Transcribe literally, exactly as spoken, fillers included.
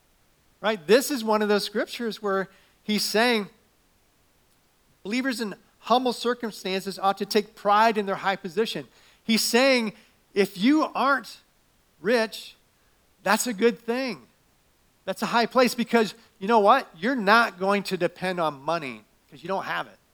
Right? This is one of those scriptures where he's saying believers in humble circumstances ought to take pride in their high position. He's saying if you aren't rich, that's a good thing. That's a high place because you know what? You're not going to depend on money because you don't have it.